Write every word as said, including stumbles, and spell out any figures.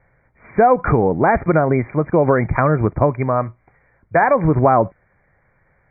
So cool. Last but not least, let's go over encounters with Pokemon. Battles with wild